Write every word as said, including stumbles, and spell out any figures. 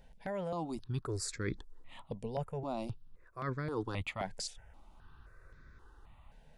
Parallel with Mickle Street, a block away, are railway tracks.